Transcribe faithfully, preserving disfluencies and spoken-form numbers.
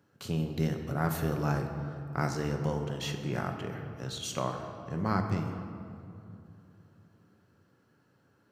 King Dent, but I feel like Isaiah Bolden should be out there as a starter, in my opinion.